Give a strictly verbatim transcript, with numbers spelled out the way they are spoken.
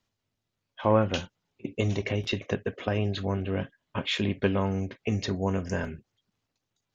However, it indicated that the Plains Wanderer actually belonged into one of them.